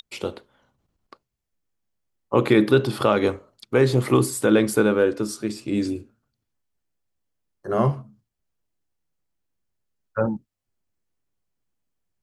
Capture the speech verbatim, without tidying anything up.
Stadt. Okay, dritte Frage. Welcher Fluss ist der längste der Welt? Das ist richtig easy. Genau. Ähm,